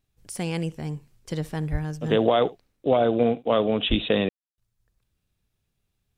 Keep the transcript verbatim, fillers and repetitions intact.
say anything to defend her husband. Okay, why why won't why won't she say anything?